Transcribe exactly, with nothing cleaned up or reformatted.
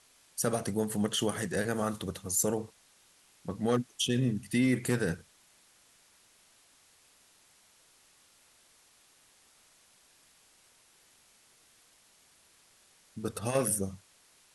سبعة اجوان في ماتش واحد؟ إيه يا جماعة انتوا بتهزروا؟ مجموع الماتشين كتير كده. بتهزر.